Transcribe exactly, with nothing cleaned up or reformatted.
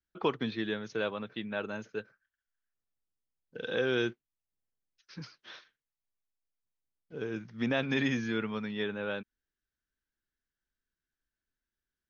korkunç geliyor mesela bana filmlerdense. Evet. Evet, binenleri izliyorum onun yerine ben.